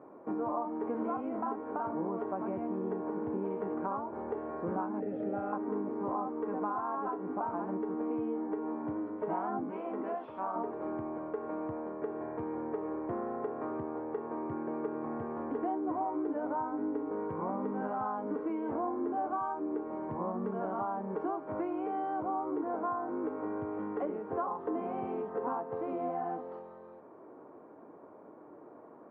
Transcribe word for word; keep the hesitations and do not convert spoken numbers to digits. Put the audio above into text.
So oft gelesen, rohe Spaghetti zu viel gekauft, so lange geschlafen, so oft gebadet und vor allem zu viel Fernsehen geschaut. Ich bin rumgerannt, rumgerannt, zu viel rumgerannt, rumgerannt, zu viel rumgerannt, ist doch nicht passiert.